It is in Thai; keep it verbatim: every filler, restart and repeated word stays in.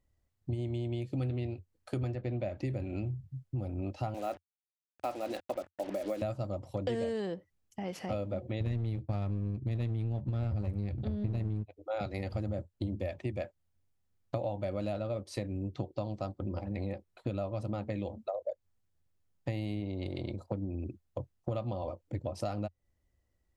มีมีมีคือมันจะมีคือมันจะเป็นแบบที่เหมือนเหมือนทางรัฐภาครัฐเนี่ยเขาแบบออกแบบไว้แล้วสำหรับคนเออที่แบบใช่ใช่เออแบบไม่ได้มีความไม่ได้มีงบมากอะไรเงี้ยอืแบบไม่ได้มีมเงินมากอะไรเงี้ยเขาจะแบบมีแบบที่แบบเขาออกแบบไว้แล้วแล้วก็แบบเซ็นถูกต้องตามกฎหมายอย่างเงี้ยคือเราก็สามารถไปโหลดเราแบบให้คนแบบผู้รับเหมาแบบไปก่อสร้างได้